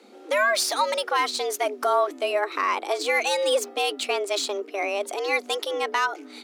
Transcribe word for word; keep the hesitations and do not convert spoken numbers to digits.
There are so many questions that go through your head as you're in these big transition periods and you're thinking about